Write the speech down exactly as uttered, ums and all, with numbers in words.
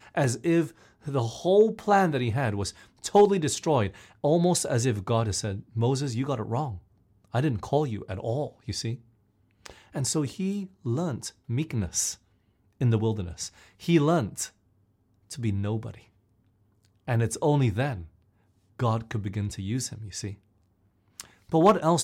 as if the whole plan that he had was totally destroyed, almost as if God has said, Moses, you got it wrong. I didn't call you at all, you see. And so he learnt meekness in the wilderness. He learnt to be nobody. And it's only then God could begin to use him, you see. But what else